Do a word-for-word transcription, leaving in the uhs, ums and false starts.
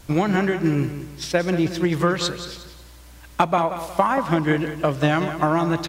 one hundred seventy-three verses. About five hundred of them are on the